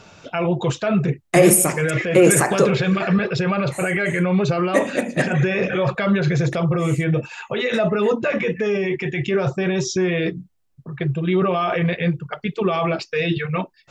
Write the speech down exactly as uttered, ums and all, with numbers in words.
algo constante. Exacto, que de hace tres, cuatro sema semanas para acá que no hemos hablado, fíjate los cambios que se están produciendo. Oye, la pregunta que te, que te quiero hacer es, eh, porque en tu libro, en, en tu capítulo hablas de ello, ¿no?